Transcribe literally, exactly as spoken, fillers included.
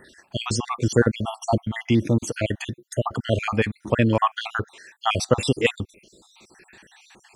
I was not concerned about that side of my defense. I did talk about how they've been playing a lot better, uh, especially in